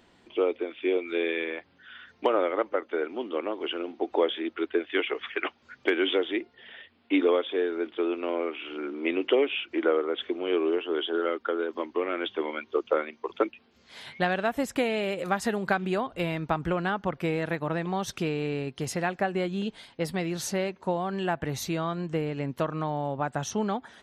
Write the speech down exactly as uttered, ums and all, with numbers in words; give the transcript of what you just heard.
centro de atención de, bueno, de gran parte del mundo, ¿no? Que suena un poco así pretencioso, pero, pero es así. Y lo va a ser dentro de unos minutos, y la verdad es que muy orgulloso de ser el alcalde de Pamplona en este momento tan importante. La verdad es que va a ser un cambio en Pamplona, porque recordemos que, que ser alcalde allí es medirse con la presión del entorno Batasuna,